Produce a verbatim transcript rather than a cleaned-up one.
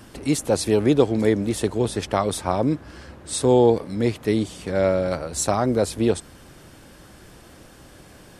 ist, dass wir wiederum eben diese großen Staus haben, so möchte ich äh, sagen, dass wir